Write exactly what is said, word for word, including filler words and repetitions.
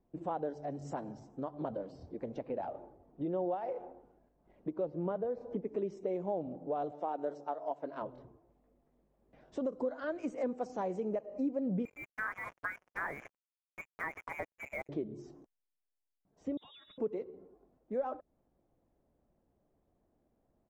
fathers and sons, not mothers. You can check it out. You know why? Because mothers typically stay home while fathers are often out. So the Quran is emphasizing that even be kids. Simply put it, you're out.